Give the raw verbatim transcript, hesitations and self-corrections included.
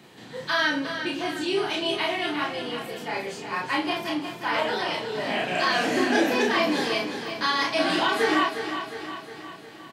Um, because you, I mean, I don't know how many subscribers you have. I'm guessing five million. Um, let's say five million. Uh, and you also have